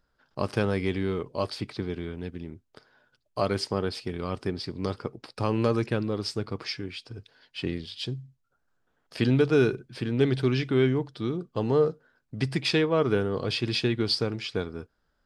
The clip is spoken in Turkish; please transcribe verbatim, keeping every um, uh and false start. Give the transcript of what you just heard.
Athena geliyor, at fikri veriyor ne bileyim. Ares Mares geliyor, Artemis geliyor. Bunlar ka- tanrılar da kendi arasında kapışıyor işte şehir için. Filmde de filmde mitolojik öğe yoktu ama bir tık şey vardı yani, o Aşil'i şey göstermişlerdi.